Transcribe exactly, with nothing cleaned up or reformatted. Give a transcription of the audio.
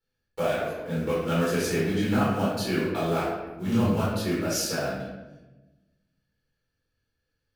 But in book numbers, they say we do not want to allow, we don't want to ascend.